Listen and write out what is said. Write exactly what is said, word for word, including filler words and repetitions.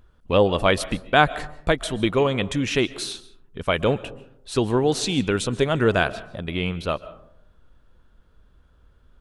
Well, if I speak back, Pikes will be going in two shakes. If I don't, Silver will see there's something under that, and the game's up.